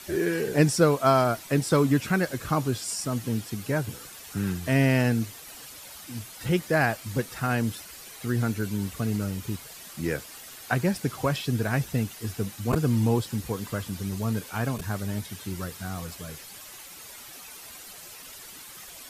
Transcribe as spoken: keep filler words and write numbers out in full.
Yeah. And so, uh, and so you're trying to accomplish something together, mm. and take that, but times three hundred twenty million people. Yeah. I guess the question that I think is the one of the most important questions, and the one that I don't have an answer to right now, is like,